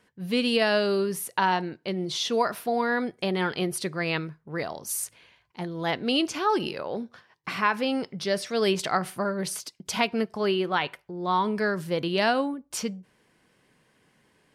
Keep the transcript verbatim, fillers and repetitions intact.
videos um, in short form and on Instagram Reels. And let me tell you, having just released our first technically like longer video to